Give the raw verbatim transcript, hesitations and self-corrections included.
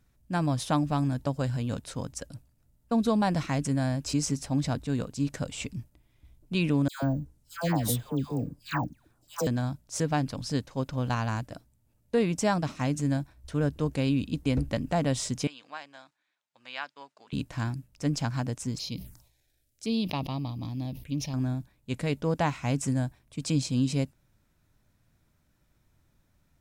那么双方呢都会很有挫折。动作慢的孩子呢，其实从小就有迹可循，例如呢，喝奶的速度慢，或者呢，吃饭总是拖拖拉拉的。对于这样的孩子呢，除了多给予一点等待的时间以外呢，我们也要多鼓励他，增强他的自信。建议爸爸妈妈呢，平常呢，也可以多带孩子呢去进行一些